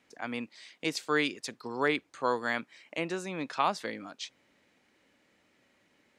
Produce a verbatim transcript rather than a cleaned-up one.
I mean, it's free, it's a great program, and it doesn't even cost very much.